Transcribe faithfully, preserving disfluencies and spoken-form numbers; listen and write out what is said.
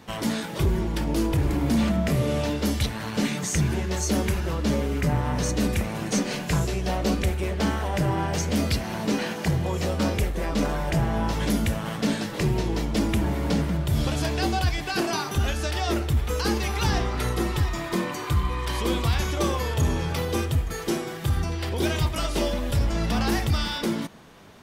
Sígueme a mí, no te irás más, a mi lado te quedarás. Ya, como yo nadie te amará. Uh, Presentando la guitarra, el señor Andy Clay. Sube maestro. Un gran aplauso para Ekman.